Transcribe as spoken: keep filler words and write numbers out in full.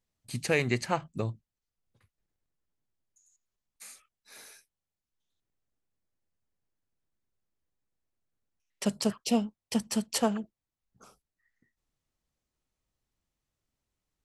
기차에 이제 차, 너. 차차차, 차차차.